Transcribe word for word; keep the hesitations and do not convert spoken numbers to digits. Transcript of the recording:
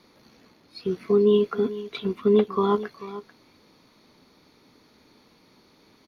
sinfonikoak